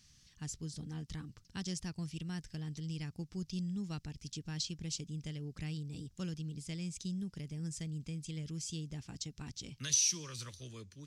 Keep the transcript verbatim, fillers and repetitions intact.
a spus Donald Trump. Acesta a confirmat că la întâlnirea cu Putin nu va participa și președintele Ucrainei. Volodymyr Zelensky nu crede însă în intențiile Rusiei de a face pace.